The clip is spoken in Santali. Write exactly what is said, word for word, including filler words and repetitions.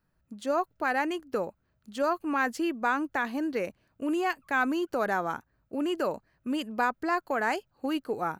ᱡᱚᱜᱚ ᱯᱟᱨᱟᱱᱤᱠ ᱫᱚ ᱡᱚᱜᱽᱢᱟᱺᱡᱷᱤ ᱵᱟᱝ ᱛᱟᱦᱮᱸᱱ ᱨᱮ ᱩᱱᱤᱭᱟᱜ ᱠᱟᱹᱢᱤᱭ ᱛᱚᱨᱟᱣᱟ, ᱩᱱᱤ ᱫᱚ ᱢᱤᱫ ᱵᱟᱯᱞᱟ ᱠᱚᱲᱟᱭ ᱦᱩᱭ ᱠᱚᱜᱼᱟ ᱾